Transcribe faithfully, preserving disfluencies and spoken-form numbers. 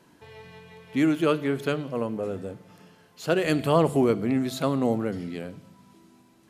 دیروز یاد گرفتم، الان بلدم. سر امتحان خوبه بنویسم و نمره میگیرم.